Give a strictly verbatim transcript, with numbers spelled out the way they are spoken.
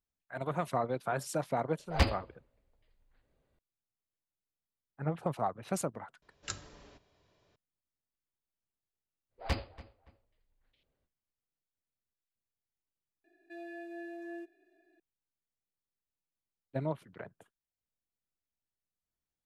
انا بفهم في العربيات، فعايز تسال في العربيات اسال في العربيات. انا بفهم في العربيات فاسال براحتك. لان هو في البراند.